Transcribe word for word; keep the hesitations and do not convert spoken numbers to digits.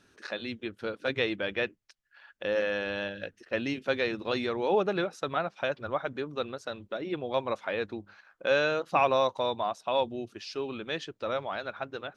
تخليه ب- ف- فجأة يبقى جد، آه، تخليه فجأة يتغير. وهو ده اللي بيحصل معانا في حياتنا. الواحد بيفضل مثلا في أي مغامرة في حياته، آه، في علاقة مع أصحابه، في الشغل، ماشي بطريقة معينة لحد ما